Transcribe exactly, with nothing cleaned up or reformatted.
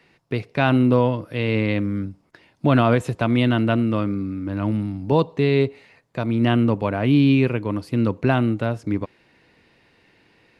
pescando, eh, bueno, a veces también andando en, en algún bote, caminando por ahí, reconociendo plantas. Mi